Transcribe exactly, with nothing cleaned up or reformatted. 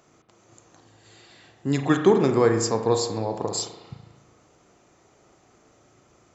некультурно говорить с вопросом на вопрос